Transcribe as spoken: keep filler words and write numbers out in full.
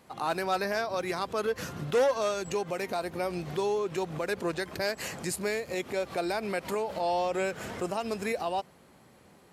आने वाले हैं और यहाँ पर दो जो बड़े कार्यक्रम दो जो बड़े प्रोजेक्ट हैं जिसमें एक कल्याण मेट्रो और प्रधानमंत्री आवास